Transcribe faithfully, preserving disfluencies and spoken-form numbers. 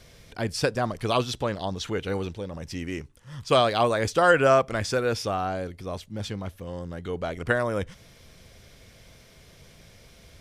I'd set down my, because I was just playing on the Switch. I wasn't playing on my T V. So I, like, I was like, I started up and I set it aside because I was messing with my phone. And I go back and apparently like